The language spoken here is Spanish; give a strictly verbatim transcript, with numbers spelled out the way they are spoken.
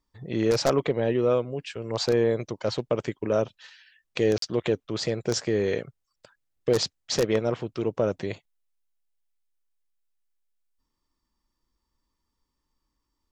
y es algo que me ha ayudado mucho. No sé en tu caso particular qué es lo que tú sientes que pues se viene al futuro para ti.